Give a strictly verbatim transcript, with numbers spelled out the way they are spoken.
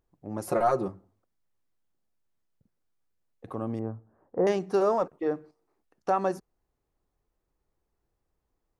Um mestrado? Economia. É, então, é porque. Tá, mas